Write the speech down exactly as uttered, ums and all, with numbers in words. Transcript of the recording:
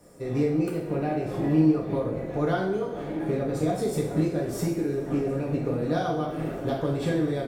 diez mil escolares niños por, por año, que lo que se hace es se explica el ciclo epidemiológico del agua, las condiciones medioambientales.